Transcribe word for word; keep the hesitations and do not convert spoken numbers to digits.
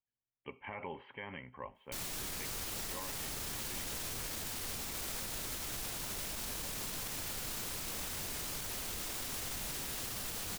The paddle scanning process takes the majority of the